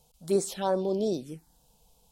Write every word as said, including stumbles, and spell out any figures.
disharmoni